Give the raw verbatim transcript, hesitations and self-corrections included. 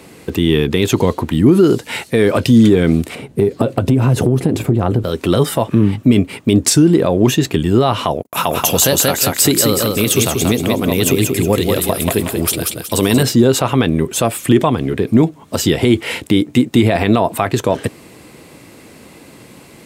det NATO godt kunne blive udvidet, og, de, øh, og det har altså Rusland selvfølgelig aldrig været glad for, mm. men, men tidligere russiske ledere har, har trods alt accepteret NATO's argument om, at NATO ikke gjorde det her for at angribe Rusland. Og som Anna siger, så, har man jo, så flipper man jo det nu og siger, hey, det, det, det her handler faktisk om, at